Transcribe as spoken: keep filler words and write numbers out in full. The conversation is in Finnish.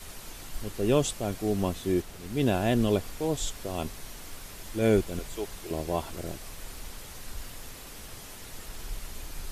Mutta jostain kumman syystä, niin minä en ole koskaan löytänyt Suppilan vahvereita.